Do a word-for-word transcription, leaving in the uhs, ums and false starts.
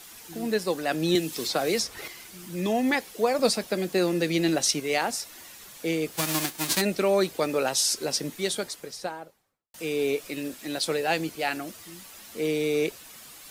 un desdoblamiento, ¿sabes? No me acuerdo exactamente de dónde vienen las ideas. Eh, cuando me concentro y cuando las, las empiezo a expresar eh, en, en la soledad de mi piano, eh,